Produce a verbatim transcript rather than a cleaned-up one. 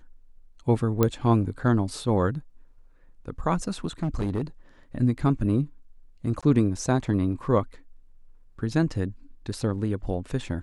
over which hung the colonel's sword, the process was completed, and the company, including the Saturnine Crook, presented to Sir Leopold Fisher.